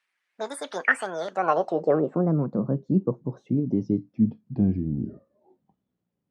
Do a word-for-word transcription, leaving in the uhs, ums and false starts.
Les disciplines enseignées donnent à l'étudiant les fondamentaux requis pour poursuivre des études d'ingénieur.